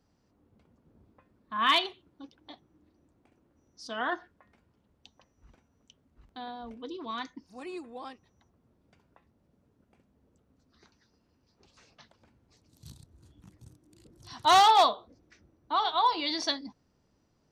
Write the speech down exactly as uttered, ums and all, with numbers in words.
Hi? Like, uh, sir? Uh, what do you want? What do you want? Oh! Oh, oh, you're just a...